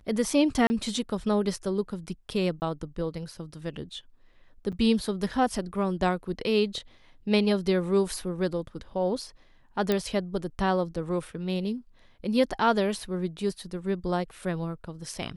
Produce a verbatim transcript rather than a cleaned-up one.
At the same time, Chichikov noticed a look of decay about the buildings of the village. The beams of the huts had grown dark with age, many of their roofs were riddled with holes, others had but the tile of the roof remaining, and yet others were reduced to the rib-like framework of the same.